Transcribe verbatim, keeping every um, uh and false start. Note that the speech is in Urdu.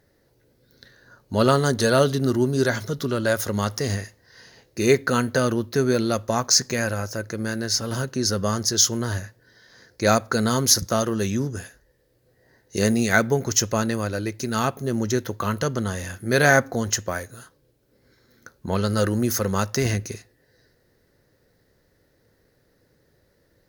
مولانا جلال الدین رومی رحمۃ اللہ علیہ فرماتے ہیں کہ ایک کانٹا روتے ہوئے اللہ پاک سے کہہ رہا تھا کہ میں نے صالح کی زبان سے سنا ہے کہ آپ کا نام ستار العیوب ہے، یعنی عیبوں کو چھپانے والا، لیکن آپ نے مجھے تو کانٹا بنایا ہے، میرا عیب کون چھپائے گا؟ مولانا رومی فرماتے ہیں کہ